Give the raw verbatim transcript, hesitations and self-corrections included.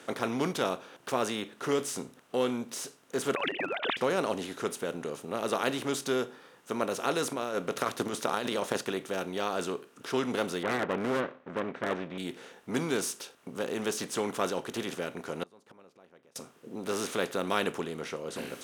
Man kann munter quasi kürzen. Und es wird Steuern auch nicht gekürzt werden dürfen. Ne? Also eigentlich müsste, wenn man das alles mal betrachtet, müsste eigentlich auch festgelegt werden, ja, also Schuldenbremse ja, aber nur, wenn quasi die Mindestinvestitionen quasi auch getätigt werden können. Ne? Sonst kann man das gleich vergessen. Das ist vielleicht dann meine polemische Äußerung dazu.